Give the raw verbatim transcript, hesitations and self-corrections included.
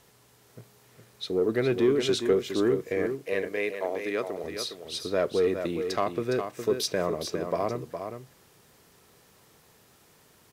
So what we're going to do is just go through and animate all the other ones. So that way the top of it flips down onto the bottom.